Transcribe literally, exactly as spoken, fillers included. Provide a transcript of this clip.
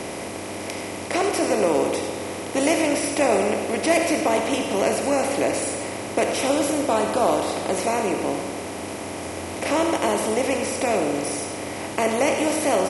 Come to the Lord, the living stone rejected by people as worthless, but chosen by God as valuable. Come as living stones, and let yourselves